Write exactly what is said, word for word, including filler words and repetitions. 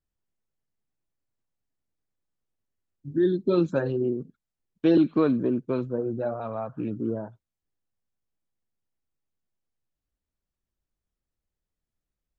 बिल्कुल सही। बिल्कुल बिल्कुल सही जवाब आपने दिया।